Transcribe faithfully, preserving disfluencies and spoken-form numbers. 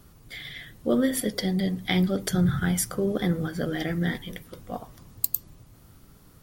Willis attended Angleton High School and was a letterman in football.